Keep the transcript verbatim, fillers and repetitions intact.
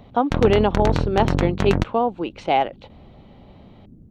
Some put in a whole semester and take twelve weeks at it.